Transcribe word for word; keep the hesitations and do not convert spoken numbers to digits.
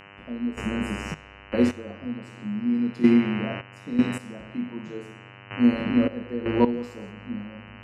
homelessness is basically a homeless community. You got tents, you got people just, you know, at their lowest of, you know,